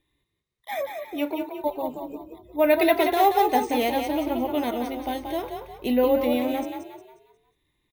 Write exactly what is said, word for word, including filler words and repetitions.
Yo como un poco. Bueno, que le faltaba fantasía, era solo trabajo con arroz y palta. Y luego tenía unas